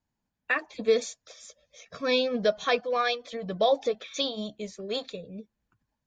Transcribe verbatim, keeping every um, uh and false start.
Activists claim the pipeline through the Baltic Sea is leaking.